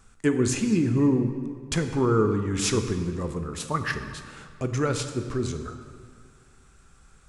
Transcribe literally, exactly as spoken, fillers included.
It was he who, temporarily usurping the governor's functions, addressed the prisoner.